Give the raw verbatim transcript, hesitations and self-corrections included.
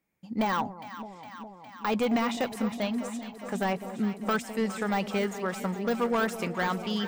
Now, I did mash up some things because I first foods for my kids were some liverwurst and ground beef